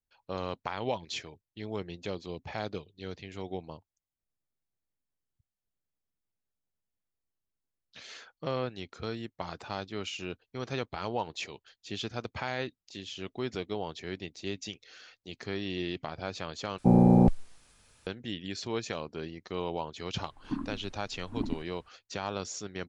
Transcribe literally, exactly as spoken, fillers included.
呃，板网球，英文名叫做 paddle，你有听说过吗？呃，你可以把它就是因为它叫板网球，其实它的拍其实规则跟网球有点接近，你可以把它想象等比例缩小的一个网球场，但是它前后左右加了四面